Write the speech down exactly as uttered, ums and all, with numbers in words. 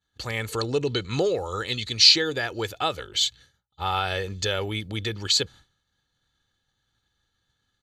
plan for a little bit more, and you can share that with others. Uh, and uh, we, we did reciprocate.